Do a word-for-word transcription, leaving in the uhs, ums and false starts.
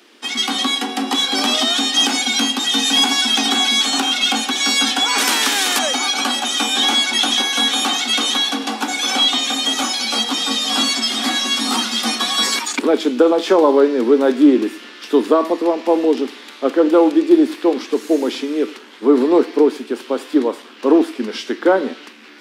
Значит, до начала войны вы надеялись, что Запад вам поможет, а когда убедились в том, что помощи нет, вы вновь просите спасти вас русскими штыками.